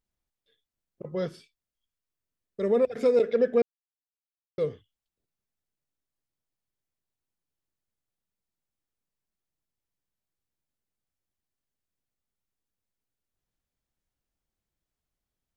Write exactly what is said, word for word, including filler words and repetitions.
No, pues. Pero bueno, Alexander, ¿qué me cuentas?